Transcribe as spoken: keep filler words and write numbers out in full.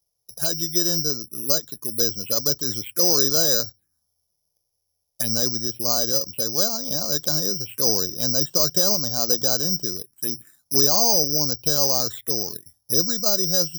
how'd you get into the electrical business? I bet there's a story there. And they would just light up and say, well, yeah, there kind of is a story. And they start telling me how they got into it. See, we all want to tell our story. Everybody has a